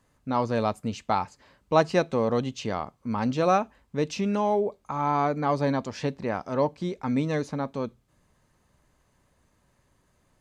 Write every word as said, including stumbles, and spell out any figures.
naozaj lacný špás. Platia to rodičia manžela väčšinou a naozaj na to šetria roky a míňajú sa na to